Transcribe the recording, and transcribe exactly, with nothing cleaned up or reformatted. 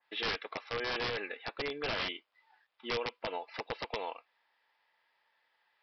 じゅうとかそういうレベルでひゃくにんぐらいヨーロッパのそこそこの